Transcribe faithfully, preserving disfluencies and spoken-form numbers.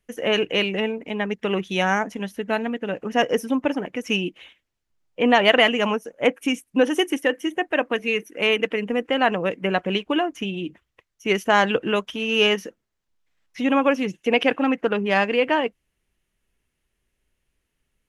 Pues él, él, él en la mitología, si no estoy mal en la mitología, o sea, eso es un personaje que sí, en la vida real, digamos, existe, no sé si existe o existe, pero pues sí, es, eh, independientemente de la, nove- de la película, sí, sí está, Lo- Loki es, si yo no me acuerdo si tiene que ver con la mitología griega, de